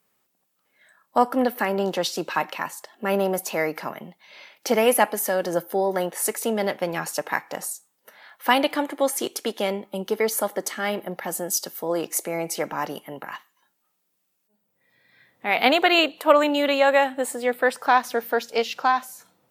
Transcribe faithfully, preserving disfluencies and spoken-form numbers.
Welcome to Finding Drishti podcast. My name is Terry Cohen. Today's episode is a full-length sixty-minute vinyasa practice. Find a comfortable seat to begin and give yourself the time and presence to fully experience your body and breath. All right, anybody totally new to yoga? This is your first class or first-ish class?